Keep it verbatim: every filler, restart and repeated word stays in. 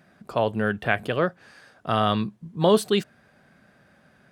called Nerdtacular. Um, mostly